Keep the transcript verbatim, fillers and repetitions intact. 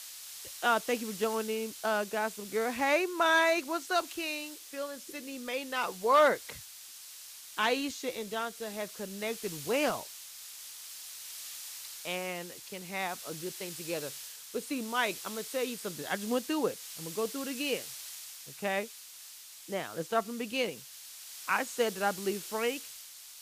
Uh, thank you for joining, uh, Gossip Girl. Hey, Mike. What's up, King? Phil and Sydney may not work. Aisha and Donta have connected well and can have a good thing together. But see, Mike, I'm going to tell you something. I just went through it. I'm going to go through it again. Okay? Now, let's start from the beginning. I said that I believe Frank